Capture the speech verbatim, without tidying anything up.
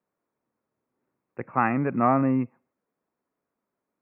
The claim that not only